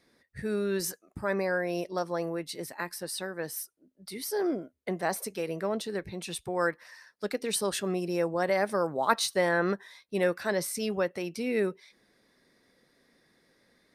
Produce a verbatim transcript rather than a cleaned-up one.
whose primary love language is acts of service, do some investigating, go into their Pinterest board, look at their social media, whatever, watch them, you know, kind of see what they do.